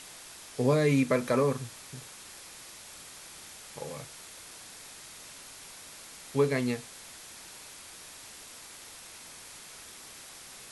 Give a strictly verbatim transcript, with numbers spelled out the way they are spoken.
Joder, y para el calor. Joder. Fue caña.